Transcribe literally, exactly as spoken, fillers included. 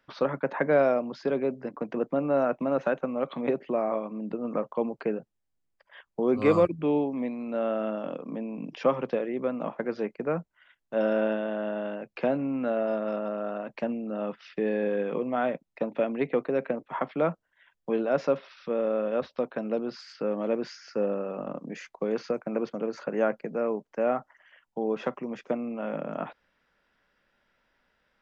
بصراحة كانت حاجة مثيرة جدا، كنت بتمنى أتمنى ساعتها إن الرقم يطلع من ضمن الأرقام وكده. وجه اه. برضو من آه، من شهر تقريبا أو حاجة زي كده. آه، كان آه، كان في، قول معايا، كان في أمريكا وكده، كان في حفلة. وللأسف آه، يا اسطى كان لابس آه، ملابس آه، مش كويسة، كان لابس ملابس خليعة كده وبتاع، وشكله مش كان آه،